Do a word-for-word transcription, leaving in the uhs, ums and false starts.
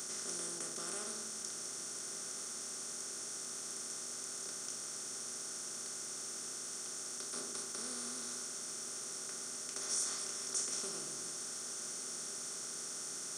uh, parang